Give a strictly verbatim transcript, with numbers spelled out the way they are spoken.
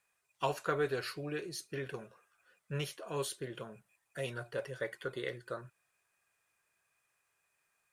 Aufgabe der Schule ist Bildung, nicht Ausbildung, erinnert der Direktor die Eltern.